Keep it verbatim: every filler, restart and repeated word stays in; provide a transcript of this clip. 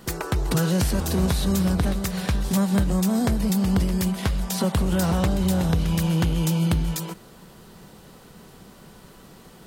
Satu sunatan mama nomadindili sakuraya